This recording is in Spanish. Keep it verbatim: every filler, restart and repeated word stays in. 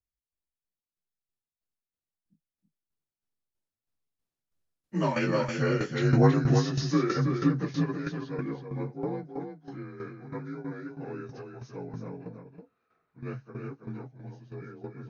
No, iba a ser, que igual empecé en el tercer día que salió. Me acuerdo porque un amigo me dijo, oye, este juego está bueno, ¿no? Lo descargué, pero no como sucede, igual que